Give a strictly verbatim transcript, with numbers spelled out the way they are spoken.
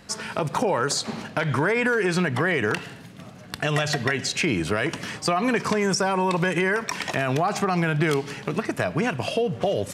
Of course, a grater isn't a grater unless it grates cheese, right? So I'm gonna clean this out a little bit here and watch what I'm gonna do. But look at that, we have a whole bowl